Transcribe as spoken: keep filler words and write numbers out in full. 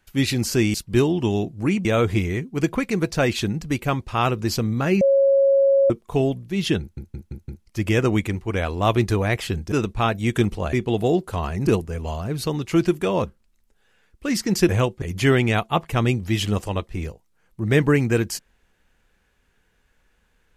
Vision C's Build or Rebuild here with a quick invitation to become part of this amazing called Vision. Together we can put our love into action to the part you can play. People of all kinds build their lives on the truth of God. Please consider helping me during our upcoming Visionathon appeal, remembering that it's